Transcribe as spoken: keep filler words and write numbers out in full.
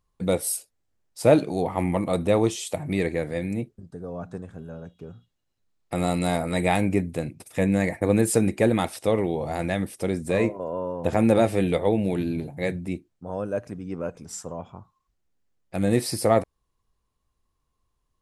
بس سلق وحمرنا اديها وش تحميره كده، فاهمني؟ انت جوعتني، خلي بالك كده. انا انا انا جعان جدا. تخيل ان أنا- احنا كنا لسه بنتكلم على الفطار وهنعمل فطار اه ازاي، اه. دخلنا بقى في اللحوم والحاجات دي. ما هو الاكل بيجيب اكل الصراحة. انا نفسي صراحه